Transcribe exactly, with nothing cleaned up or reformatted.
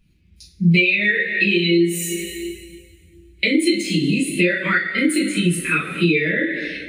There is entities, there are entities out here